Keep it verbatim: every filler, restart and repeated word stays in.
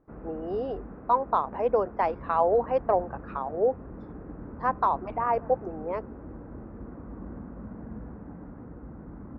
นี้ต้องตอบให้โดนใจเขาให้ตรงกับเขาถ้าตอบไม่ได้ปุ๊บอย่างเงี้ย